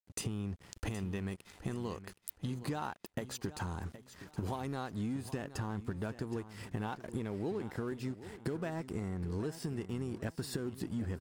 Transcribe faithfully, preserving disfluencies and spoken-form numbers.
nineteen pandemic. And look, you've got extra time. Why not use that time productively? And I, you know, we'll encourage you, go back and listen to any episodes that you have